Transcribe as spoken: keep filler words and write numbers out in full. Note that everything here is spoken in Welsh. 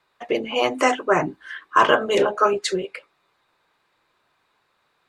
erbyn hen dderwen ar ymyl y goedwig.